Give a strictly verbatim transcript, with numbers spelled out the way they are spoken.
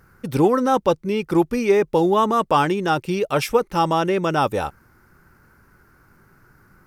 દ્રોણના પત્ની કૃપિએ પૌઆમાં પાણી નાખી અશ્વત્થામાને મનાવ્યા.